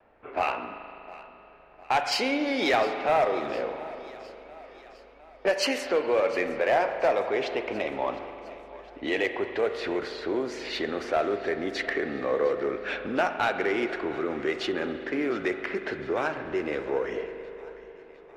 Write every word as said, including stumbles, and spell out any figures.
Aci altarul meu. Pe acest ogor din dreapta locuiește Cnemon. El e cu toți ursus și nu salută nici când norodul. N-a agrăit cu vreun vecin întâiul decât doar de nevoie.